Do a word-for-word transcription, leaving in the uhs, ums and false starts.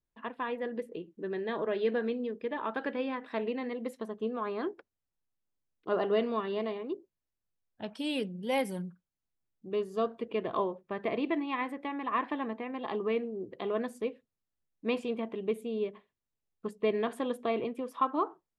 عارفه عايزه البس ايه بما انها قريبه مني وكده. اعتقد هي هتخلينا نلبس فساتين معينه او الوان معينه يعني. اكيد لازم. بالظبط كده. اه فتقريبا هي عايزه تعمل، عارفه لما تعمل الوان الوان الصيف، ماشي انت هتلبسي فستان نفس الستايل انت واصحابها،